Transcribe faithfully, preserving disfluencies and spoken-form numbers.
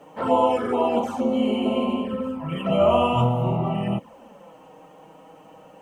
Порохни меня.